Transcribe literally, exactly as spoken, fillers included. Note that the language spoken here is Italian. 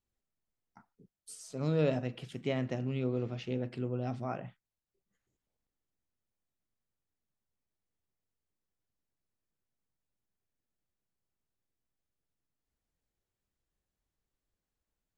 Secondo me era perché effettivamente era l'unico che lo faceva e che lo voleva fare.